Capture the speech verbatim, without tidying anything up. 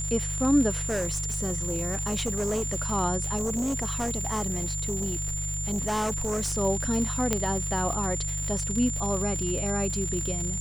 If from the first, says Lear, I should relate the cause, I would make a heart of adamant to weep. And thou, poor soul, kind-hearted as thou art, dost weep already ere I do begin.